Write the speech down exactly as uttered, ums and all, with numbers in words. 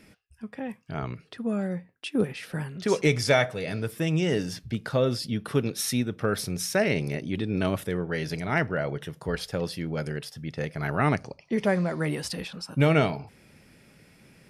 Okay. Um, to our Jewish friends. To, exactly. And the thing is, because you couldn't see the person saying it, you didn't know if they were raising an eyebrow, which of course tells you whether it's to be taken ironically. You're talking about radio stations. Then. No, no.